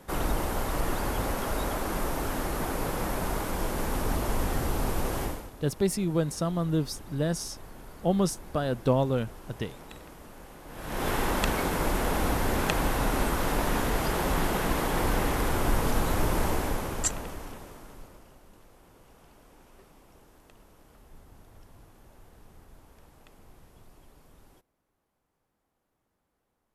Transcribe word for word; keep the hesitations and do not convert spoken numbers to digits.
That's basically when someone lives less, almost by a dollar a day.